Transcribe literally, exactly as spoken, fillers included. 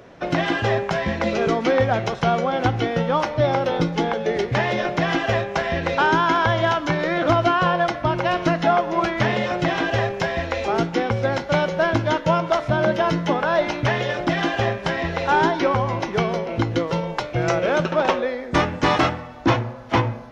Pero mira, cosa buena que yo te haré feliz. Que yo te haré feliz. Ay, a mi hijo dale un paquete chogui. Que yo te haré feliz. Pa' que se entretenga cuando salgan por ahí. Que yo te haré feliz. Ay, yo, yo, yo te haré feliz.